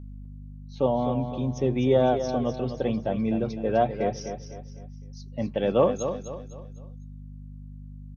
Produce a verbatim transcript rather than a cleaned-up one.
son quince días, son otros treinta mil de hospedajes, entre dos.